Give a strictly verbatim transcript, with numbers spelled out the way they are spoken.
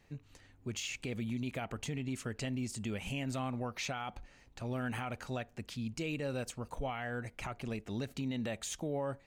which gave a unique opportunity for attendees to do a hands-on workshop to learn how to collect the key data that's required, calculate the lifting index score,